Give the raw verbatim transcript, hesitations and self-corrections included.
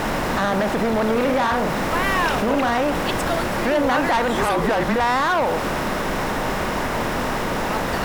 อ่านหนังสือพิมพ์วันนี้หรือยังรู้ไหมเรื่องน้ำใจเป็นข่าวใหญ่ไปแล้ว